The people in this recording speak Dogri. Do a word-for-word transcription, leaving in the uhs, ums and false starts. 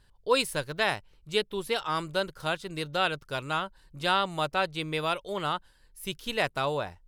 होई सकदा ऐ जे तुसें आमदन-खर्च निर्धारत करना जां मता ज़िम्मेवार होना सिक्खी लैता होऐ।